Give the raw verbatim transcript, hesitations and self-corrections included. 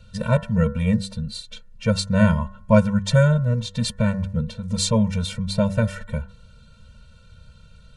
is admirably instanced just now by the return and disbandment of the soldiers from South Africa.